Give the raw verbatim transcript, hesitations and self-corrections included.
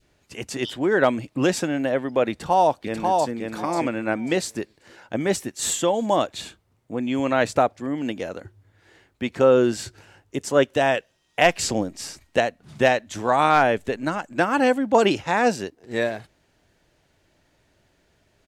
It's it's weird. I'm listening to everybody talk and talk it's in and common, and I missed it. I missed it so much when you and I stopped rooming together, because it's like that excellence, that that drive that not not everybody has it. Yeah.